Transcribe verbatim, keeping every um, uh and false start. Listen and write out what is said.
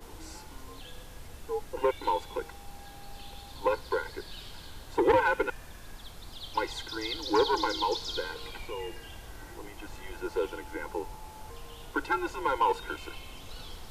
Left mouse click. Left bracket. So what happened to my screen, wherever my mouse is at, so let me just use this as an example. Pretend this is my mouse cursor.